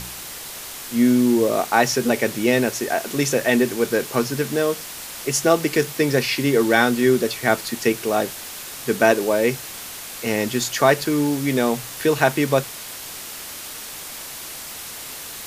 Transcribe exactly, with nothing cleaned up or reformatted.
you, uh, I said like at the end, at least I ended with a positive note. It's not because things are shitty around you that you have to take life the bad way, and just try to, you know, feel happy about